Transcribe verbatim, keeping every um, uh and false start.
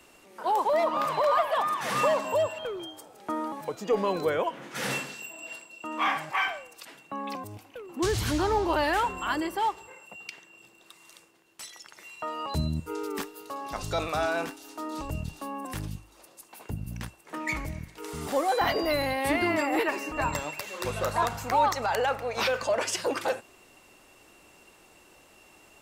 오, 오, 오, 왔어. 오, 오. 어, 진짜 엄마 온 거예요? 문을 잠가 놓은 거예요? 안에서? 잠깐만. 걸어놨네. 주동영민 하시다. 벌써 왔어? 들어오지 말라고 이걸 걸어 잠궈.